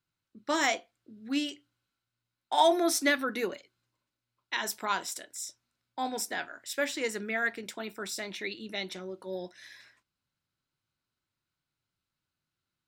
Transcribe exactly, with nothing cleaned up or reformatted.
but we almost never do it as Protestants. Almost never. Especially as American twenty-first century evangelical